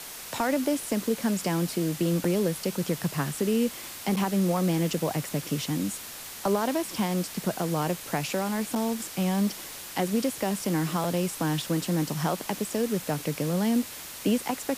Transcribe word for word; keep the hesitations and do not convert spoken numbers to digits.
Part of this simply comes down to being realistic with your capacity and having more manageable expectations. A lot of us tend to put a lot of pressure on ourselves, and as we discussed in our holiday slash winter mental health episode with Doctor Gilliland, these expectations